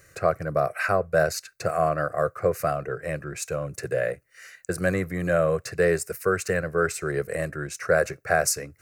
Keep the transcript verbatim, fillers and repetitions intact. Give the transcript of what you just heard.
talking about how best to honor our co-founder, Andrew Stone, today. As many of you know, today is the first anniversary of Andrew's tragic passing